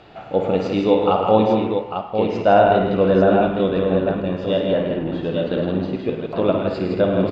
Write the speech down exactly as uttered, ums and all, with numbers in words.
ofrecido apoyo que está dentro del ámbito de competencia y atribuciones del municipio. La presidenta